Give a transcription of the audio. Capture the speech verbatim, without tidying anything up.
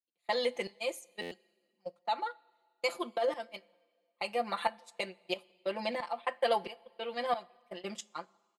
خلت الناس في المجتمع تاخد بالها منها، حاجة ما حدش كان بياخد باله منها، او حتى لو بياخد باله منها ما بيتكلمش عنها.